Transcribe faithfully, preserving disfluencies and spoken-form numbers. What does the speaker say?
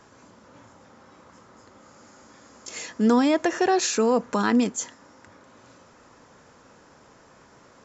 но это хорошо память